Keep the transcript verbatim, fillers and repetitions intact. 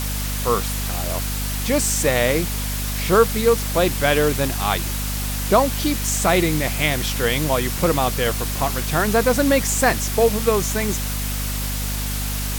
First, Kyle, just say, Sherfield's played better than Aiyuk. Don't keep citing the hamstring while you put him out there for punt returns. That doesn't make sense. Both of those things